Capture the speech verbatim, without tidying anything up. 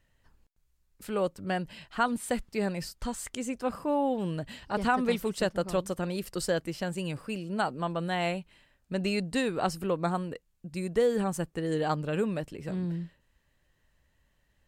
Förlåt, men han sätter ju henne i så taskig situation. Att han vill fortsätta situation. Trots att han är gift och säger att det känns ingen skillnad. Man bara nej, men det är ju du, alltså förlåt, men han, det är ju dig han sätter i det andra rummet liksom. Mm.